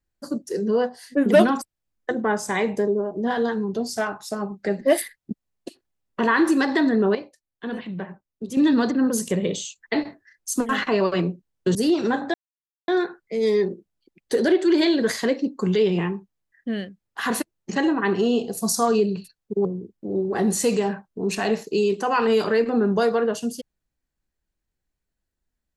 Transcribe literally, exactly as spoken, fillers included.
بناخد اللي هو اللي بنقعد بالظبط. أربع ساعات ده اللي هو لا لا الموضوع صعب صعب بجد. أنا عندي مادة من المواد أنا بحبها، دي من المواد اللي أنا ما بذاكرهاش، حلو؟ اسمها حيوان. دي مادة آه، تقدري تقولي هي اللي دخلتني الكلية يعني. مم. حرفيا بتتكلم عن ايه، فصايل و... وانسجه ومش عارف ايه. طبعا هي قريبه من باي برضه عشان